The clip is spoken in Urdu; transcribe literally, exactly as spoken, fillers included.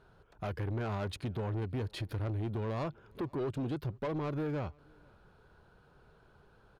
اگر میں آج کی دوڑ میں بھی اچھی طرح نہیں دوڑا تو کوچ مجھے تھپڑ مار دے گا۔